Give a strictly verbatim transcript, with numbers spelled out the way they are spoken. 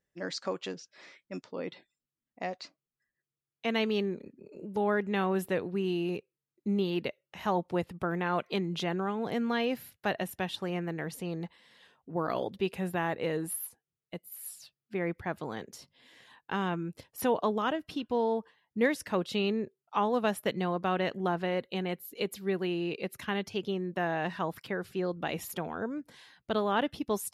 nurse coaches employed at. And I mean, Lord knows that we need help with burnout in general in life, but especially in the nursing world, because that is, it's very prevalent. Um, so a lot of people, nurse coaching, all of us that know about it love it. And it's, it's really, it's kind of taking the healthcare field by storm, but a lot of people